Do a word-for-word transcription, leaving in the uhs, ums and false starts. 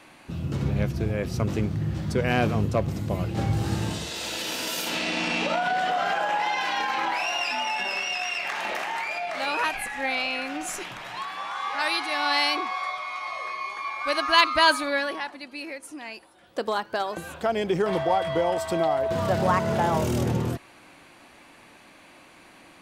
They have to have something to add on top of the party. Hello, Hot Springs. How are you doing? We're the Black Bells. We're really happy to be here tonight. The Black Bells. Kind of into hearing the Black Bells tonight. The Black Bells.